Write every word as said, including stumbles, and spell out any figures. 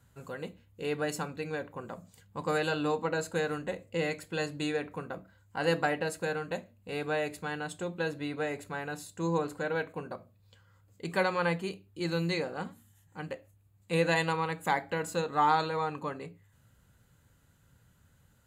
అనుకోండి ఏ by something పెట్టుకుంటాం. ఒకవేళ లోపల స్క్వేర్ ఉంటే ఏఎక్స్ ప్లస్ బి పెట్టుకుంటాం. అదే బయట స్క్వేర్ ఉంటే ఏ by X minus two plus B by X minus two whole square పెట్టుకుంటాం. ఇక్కడ మనకి ఇది ఉంది కదా, అంటే ఏదైనా మనకి ఫ్యాక్టర్స్ రాలేవనుకోండి,